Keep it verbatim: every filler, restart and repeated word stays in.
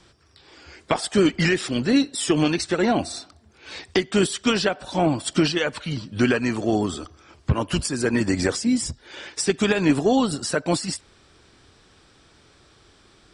Parce qu'il est fondé sur mon expérience. Et que ce que j'apprends, ce que j'ai appris de la névrose pendant toutes ces années d'exercice, c'est que la névrose, ça consiste